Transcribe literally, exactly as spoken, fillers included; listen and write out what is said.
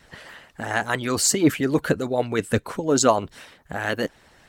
Uh, and you'll see if you look at the one with the colours on uh, that